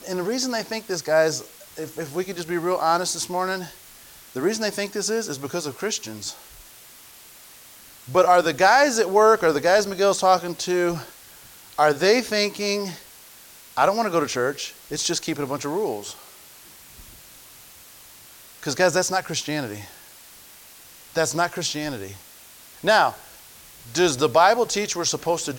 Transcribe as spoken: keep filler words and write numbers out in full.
And the reason they think this, guys, if, if we could just be real honest this morning, the reason they think this is, is because of Christians. But are the guys at work, or the guys Miguel's talking to, are they thinking, I don't want to go to church, it's just keeping a bunch of rules? Because, guys, that's not Christianity. That's not Christianity. Now, does the Bible teach we're supposed to